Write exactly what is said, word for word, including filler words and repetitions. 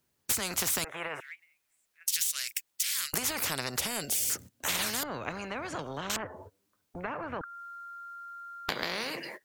listening to Sangeeta's readings, it's just like, damn, these are kind of intense. I don't know. I mean, there was a lot. That was a lot, right?